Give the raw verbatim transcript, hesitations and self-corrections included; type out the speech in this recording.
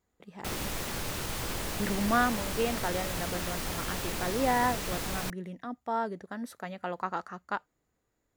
Lihat di rumah mungkin kalian minta bantuan sama adik kalian buat ngambilin apa gitu kan, sukanya kalau kakak-kakak